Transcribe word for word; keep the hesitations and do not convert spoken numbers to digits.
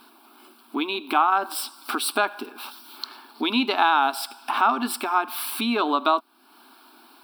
We need God's perspective. We need to ask, how does God feel about